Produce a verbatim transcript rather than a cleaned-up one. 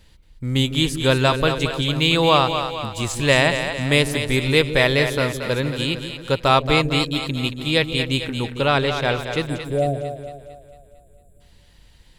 मिगी इस गल्ला पर जकीन नेईं होआ जिसलै में इस बिरले पैह्‌ले संस्करण गी कताबें दी इक निक्की हट्टी दी इक नुक्करा आह्‌ले शेल्फ च दिक्खेआ।